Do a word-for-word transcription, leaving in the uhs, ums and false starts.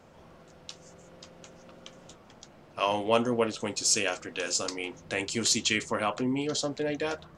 I wonder what it's going to say after this. I mean, thank you C J for helping me or something like that.